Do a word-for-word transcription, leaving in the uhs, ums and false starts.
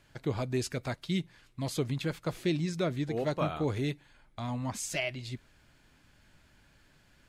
que o Radesca está aqui, nosso ouvinte vai ficar feliz da vida. Opa. Que vai concorrer a uma série de